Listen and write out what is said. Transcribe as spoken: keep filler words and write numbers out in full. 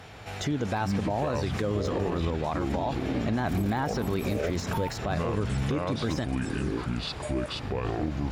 to the basketball as it goes over the waterfall, and that massively increased clicks by over fifty percent.